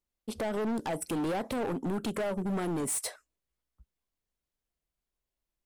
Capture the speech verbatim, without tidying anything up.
sich darin als gelehrter und mutiger Humanist.